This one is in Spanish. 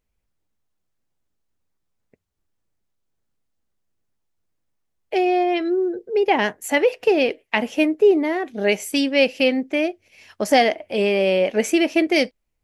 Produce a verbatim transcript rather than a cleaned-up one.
Eh, mira, ¿sabés que Argentina recibe gente, o sea, eh, recibe gente